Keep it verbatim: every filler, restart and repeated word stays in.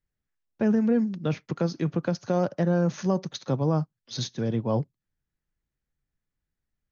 Bem, lembrei-me, nós por acaso, eu por acaso tocava, era a flauta que se tocava lá. Não sei se tu era igual.